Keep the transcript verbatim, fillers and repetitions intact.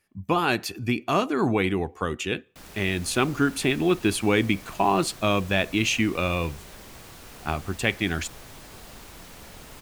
But the other way to approach it, and some groups handle it this way because of that issue of uh, protecting our